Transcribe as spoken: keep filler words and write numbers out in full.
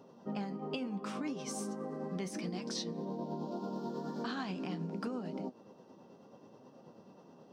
and increase this connection. I am good.